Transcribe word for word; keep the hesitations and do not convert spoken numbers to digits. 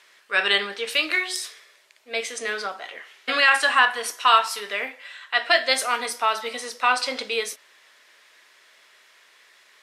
Rub it in with your fingers. It makes his nose all better. And we also have this paw soother. I put this on his paws because his paws tend to be as